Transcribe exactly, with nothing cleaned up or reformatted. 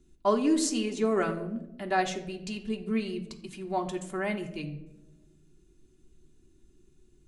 All you see is your own, and I should be deeply grieved if you wanted for anything.